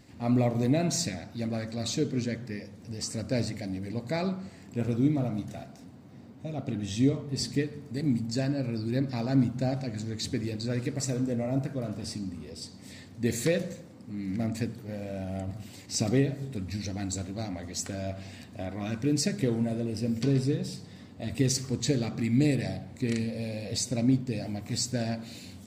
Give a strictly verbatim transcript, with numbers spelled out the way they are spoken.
Amb l'ordenança i amb la declaració de projecte estratègic a nivell local, les reduïm a la meitat. La previsió és que de mitjana reduirem a la meitat aquests expedients, és a dir, que passarem de noranta a quaranta-cinc dies. De fet, m'han fet saber, tot just abans d'arribar a aquesta roda de premsa, que una de les empreses, que és potser la primera que es tramita amb aquesta